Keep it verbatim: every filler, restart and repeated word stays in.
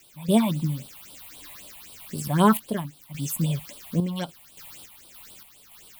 наряднее. Завтра, объясняет, у меня